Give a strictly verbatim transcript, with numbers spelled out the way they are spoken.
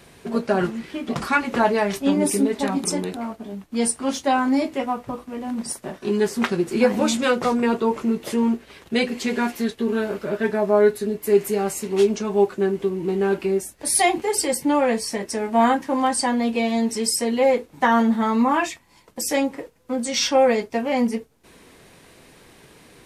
Կուտարում, դուք քանի տարի այս տանիքի մեջ ապրում եք։ Ես Կոշտեանի տեղափոխվել եմ այստեղ։ իննսուն թվականից։ Եվ ոչ մի անգամ մի հատ օգնություն, մեկը չեկավ ձեր տուրը ղեկավարությունից ծեծի ասի, որ ինչով օգնեմ դու մենակ ես։ Սենտես ես նոր ես էցր, Վահան Թոմասյանը ինձ իսել է տան համար, ասենք ինձ շոր է տվել, ինձ